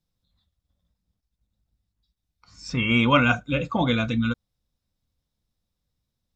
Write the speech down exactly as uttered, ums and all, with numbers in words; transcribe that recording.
Sí, bueno, la- la- es como que la tecnología